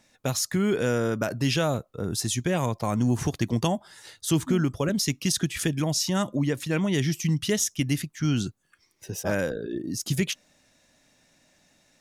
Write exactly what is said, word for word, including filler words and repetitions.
parce que euh, bah, déjà, euh, c'est super, hein, t'as un nouveau four, t'es content. Sauf que le problème, c'est qu'est-ce que tu fais de l'ancien où y a, finalement, il y a juste une pièce qui est défectueuse. C'est ça. Euh, ce qui fait que